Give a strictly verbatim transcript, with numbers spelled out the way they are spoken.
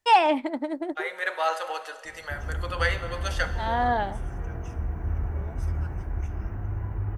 भाई मेरे बाल से बहुत जलती थी मैं, मेरे को तो भाई मेरे को तो शक। हाँ।